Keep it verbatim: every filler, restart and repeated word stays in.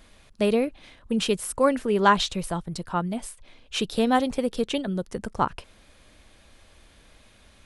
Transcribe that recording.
Later, when she had scornfully lashed herself into calmness, she came out into the kitchen and looked at the clock.